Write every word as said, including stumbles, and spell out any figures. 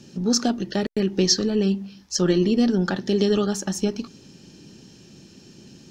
busca aplicar el peso de la ley sobre el líder de un cartel de drogas asiático